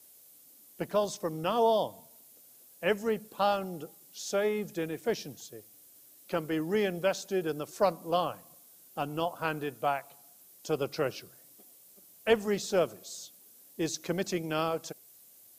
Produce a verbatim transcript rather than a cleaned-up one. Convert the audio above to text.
Because from now on, every pound saved in efficiency can be reinvested in the front line and not handed back to the Treasury. Every service is committing now to